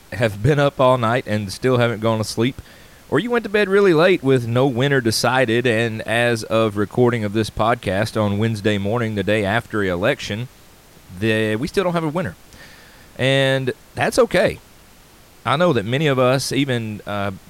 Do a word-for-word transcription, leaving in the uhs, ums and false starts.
have been up all night and still haven't gone to sleep, or you went to bed really late with no winner decided, and as of recording of this podcast on Wednesday morning, the day after the election, the, we still don't have a winner. And that's okay. I know that many of us, even uh,